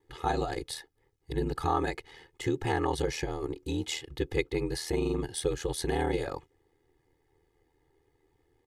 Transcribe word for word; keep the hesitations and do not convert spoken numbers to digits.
highlights. And in the comic, two panels are shown, each depicting the same social scenario.